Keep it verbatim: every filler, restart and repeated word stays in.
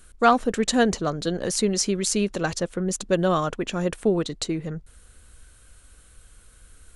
Ralph had returned to London as soon as he received the letter from Mister Bernard which I had forwarded to him.